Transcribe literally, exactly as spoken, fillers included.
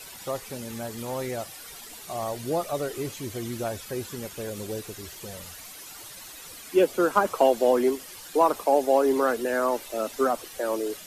construction in Magnolia. Uh, what other issues are you guys facing up there in the wake of these storms? Yes, sir. High call volume. A lot of call volume right now uh, throughout the county.